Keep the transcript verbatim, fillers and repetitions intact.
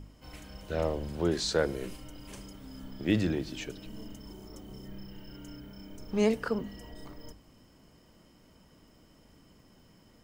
Да вы сами видели эти четки? Мельком.